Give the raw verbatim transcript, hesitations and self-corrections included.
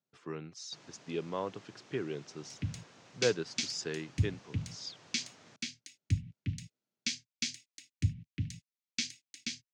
Difference is the amount of experiences, that is to say, inputs.